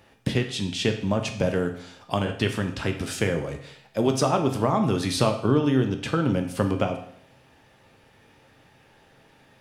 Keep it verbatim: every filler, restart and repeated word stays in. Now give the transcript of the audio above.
pitch and chip much better on a different type of fairway. And what's odd with Rahm, though, is you saw earlier in the tournament from about